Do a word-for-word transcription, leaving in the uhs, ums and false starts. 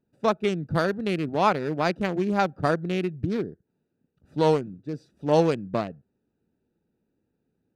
fucking carbonated water. Why can't we have carbonated beer? Flowing, just flowing, bud.